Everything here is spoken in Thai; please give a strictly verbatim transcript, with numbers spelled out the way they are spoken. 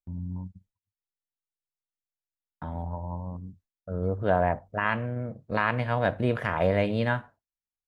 อ๋ออ๋อเออเผื่อแบบร้านร้านนี่เขาแบบรีบขายอะไรอย่างนี้เนาะ